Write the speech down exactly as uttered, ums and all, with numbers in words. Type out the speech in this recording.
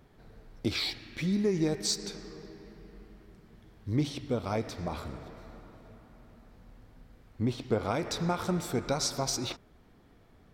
Ich spiele jetzt mich bereit machen. Mich bereit machen für das, was ich